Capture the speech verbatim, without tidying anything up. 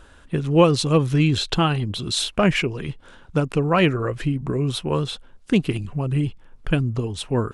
It was of these times especially that the writer of Hebrews was thinking when he penned those words.